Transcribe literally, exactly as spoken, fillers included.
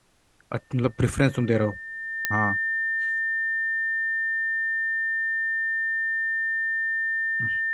अच्छा, मतलब प्रेफरेंस तुम दे रहे हो। हाँ।